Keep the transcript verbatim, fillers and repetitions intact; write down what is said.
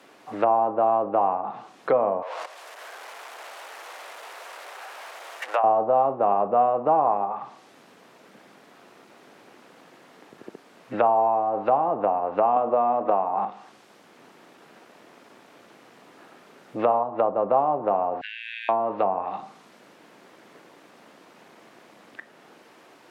The, the, the, go. The, the, the, the, the. The, the, the, the, the, the. The, the, the, the, the, the, the.